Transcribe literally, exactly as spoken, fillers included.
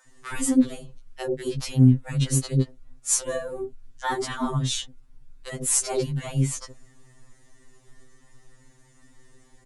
Presently, a beating registered, slow and harsh, but steady-paced.